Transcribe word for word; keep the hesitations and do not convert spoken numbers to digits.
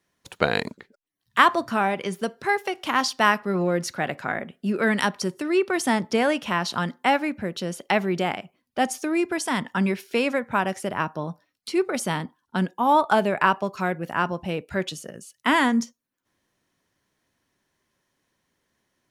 Bank. Apple Card is the perfect cashback rewards credit card. You earn up to three percent daily cash on every purchase every day. That's three percent on your favorite products at Apple, two percent on all other Apple Card with Apple Pay purchases, and